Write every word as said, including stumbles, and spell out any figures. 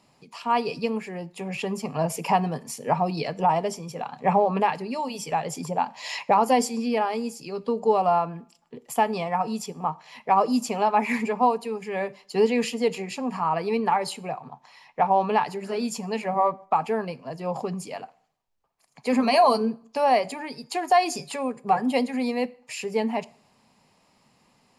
他也硬是就是申请了 secondments， 然后也来了新西兰，然后我们俩就又一起来了新西兰，然后在新西兰一起又度过了三年，然后疫情嘛，然后疫情了完事之后，就是觉得这个世界只剩他了，因为你哪儿也去不了嘛。然后我们俩就是在疫情的时候把证领了，就婚结了。就是没有对，就是就是在一起，就完全就是因为时间太长。